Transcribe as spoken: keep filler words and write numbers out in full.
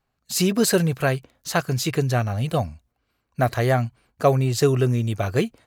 जि बोसोरनिफ्राय साखोन-सिखोन जानानै दं, नाथाय आं गावनि जौ लोङैनि बागै